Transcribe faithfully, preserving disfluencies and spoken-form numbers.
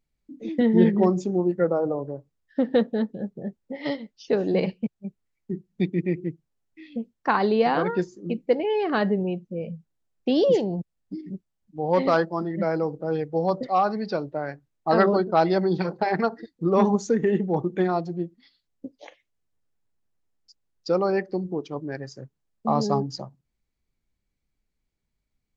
ये कौन सी मूवी का डायलॉग है? शोले। कालिया, और किस? कितने आदमी थे? तीन। बहुत आइकॉनिक डायलॉग था ये, बहुत आज भी चलता है। अब अगर वो कोई तो कालिया मिल जाता है ना, लोग उससे यही बोलते हैं आज भी। चलो एक तुम पूछो अब मेरे से, हम्म, आसान सा।